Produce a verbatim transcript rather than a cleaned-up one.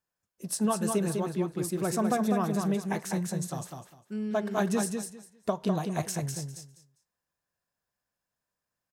it's not it's the same not the as same what people perceive. perceive. Like sometimes, like, sometimes you know, I just make accents and stuff. stuff. Mm. Like I just, I just talking like accents.